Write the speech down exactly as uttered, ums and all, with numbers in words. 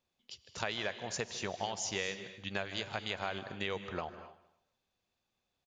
trahit la conception ancienne du navire amiral Néoplan.